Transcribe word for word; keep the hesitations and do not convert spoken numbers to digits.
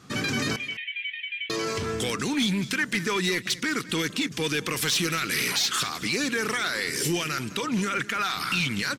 Con un intrépido y experto equipo de profesionales, Javier Herráez, Juan Antonio Alcalá, Iñaki